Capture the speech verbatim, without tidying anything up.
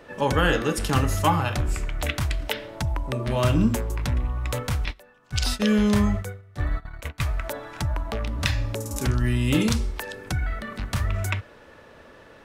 All right, let's count to five. One, two, three,